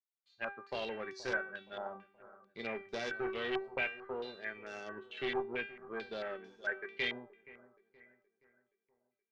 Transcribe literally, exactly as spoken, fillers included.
have to follow what he said. And um, you know, guys were very respectful, and uh, I was treated with with um, like a king.